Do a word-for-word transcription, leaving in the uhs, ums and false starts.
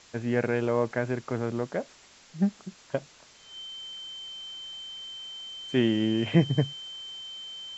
Así es re loca, hacer cosas locas. Sí.